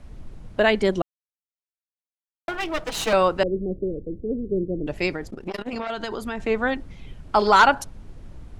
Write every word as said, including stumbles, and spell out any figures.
But I did like the other thing about the show that was my favorite. Like, those are going to jump into favorites, but the other thing about it that was my favorite, a lot of